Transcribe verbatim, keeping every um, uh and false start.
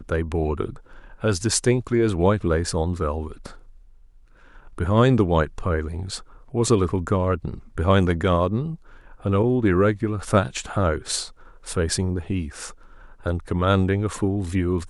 they bordered, as distinctly as white lace on velvet. Behind the white palings was a little garden. Behind the garden, an old irregular thatched house, facing the heath, and commanding a full view of